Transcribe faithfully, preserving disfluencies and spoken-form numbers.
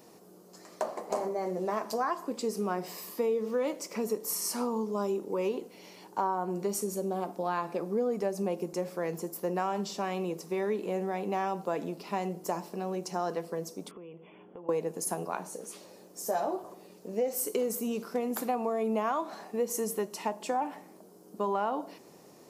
And then the matte black, which is my favorite because it's so lightweight. Um, this is a matte black. It really does make a difference. It's the non-shiny. It's very in right now, but you can definitely tell a difference between the weight of the sunglasses. So this is the crayons that I'm wearing now. This is the Tetra below.